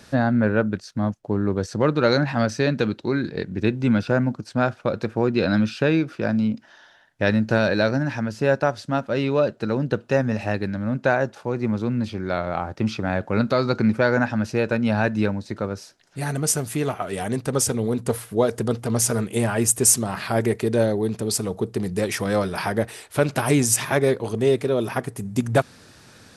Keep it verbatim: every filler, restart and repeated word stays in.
يا عم الراب بتسمعه في كله، بس برضو الأغاني الحماسية أنت بتقول بتدي مشاعر ممكن تسمعها في وقت فاضي. أنا مش شايف يعني. يعني أنت الأغاني الحماسية هتعرف تسمعها في أي وقت لو أنت بتعمل حاجة، إنما لو أنت قاعد فاضي ما أظنش اللي هتمشي معاك. ولا أنت قصدك إن في أغاني حماسية تانية هادية موسيقى بس؟ يعني مثلا في لح- يعني انت مثلا وانت في وقت ما انت مثلا ايه عايز تسمع حاجه كده، وانت مثلا لو كنت متضايق شويه ولا حاجه، فانت عايز حاجه اغنيه كده ولا حاجه تديك